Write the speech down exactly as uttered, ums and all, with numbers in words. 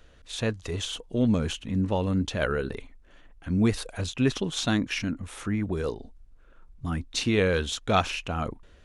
said this almost involuntarily, and with as little sanction of free will. My tears gushed out.